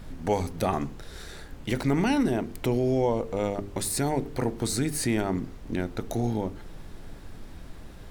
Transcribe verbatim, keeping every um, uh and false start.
Богдан. Як на мене, то ось ця от пропозиція такого